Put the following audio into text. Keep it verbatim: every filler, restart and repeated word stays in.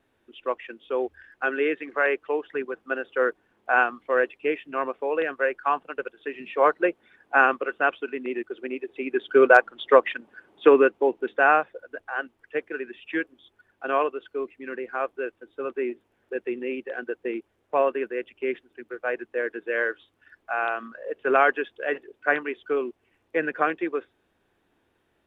instruction. So I'm liaising very closely with Minister um, for Education, Norma Foley. I'm very confident of a decision shortly, um, but it's absolutely needed because we need to see the school at construction so that both the staff and particularly the students and all of the school community have the facilities that they need and that the quality of the education that's been provided there deserves. Um, it's the largest ed- primary school in the county with